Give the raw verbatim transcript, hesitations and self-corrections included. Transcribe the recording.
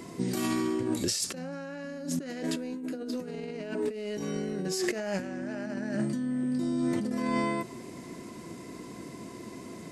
The stars that twinkles way up in the sky.